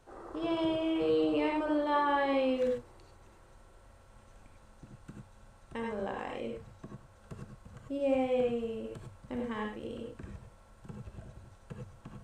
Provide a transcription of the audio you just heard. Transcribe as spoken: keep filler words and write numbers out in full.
Yay, I'm alive. I'm alive. Yay, I'm happy.